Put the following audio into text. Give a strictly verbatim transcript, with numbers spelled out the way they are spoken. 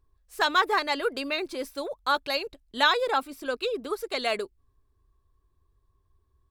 సమాధానాలు డిమాండ్ చేస్తూ ఆ క్లయింట్ లాయర్ ఆఫీసులోకి దూసుకెళ్ళాడు.